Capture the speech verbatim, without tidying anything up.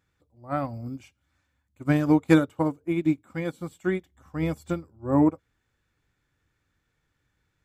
Lounge, conveniently located at twelve eighty Cranston Street, Cranston, Rhode